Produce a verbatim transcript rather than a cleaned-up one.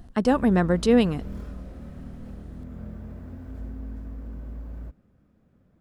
I don't remember doing it.